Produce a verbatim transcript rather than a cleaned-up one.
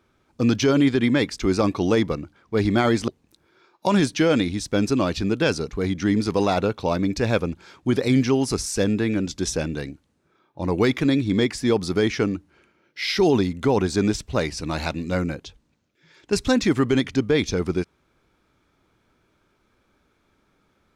and the journey that he makes to his uncle Laban, where he marries Laban. On his journey, he spends a night in the desert, where he dreams of a ladder climbing to heaven, with angels ascending and descending. On awakening, he makes the observation, "Surely God is in this place, and I hadn't known it." There's plenty of rabbinic debate over this.